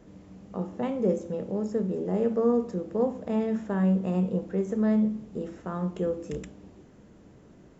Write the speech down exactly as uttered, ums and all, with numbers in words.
offenders may also be liable to both a fine and imprisonment if found guilty